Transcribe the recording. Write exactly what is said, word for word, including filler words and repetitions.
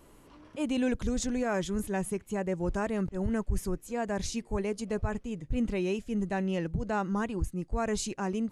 Edilul Clujului a ajuns la secția de votare împreună cu soția, dar și colegii de partid, printre ei fiind Daniel Buda, Marius Nicoară și Alin